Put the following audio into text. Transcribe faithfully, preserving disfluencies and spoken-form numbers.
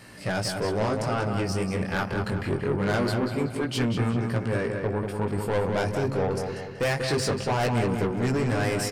Cast for a long time using an Apple computer. When I was working for Jim Boom, the company I worked for before I went back to the Colts, they actually supplied me with a really nice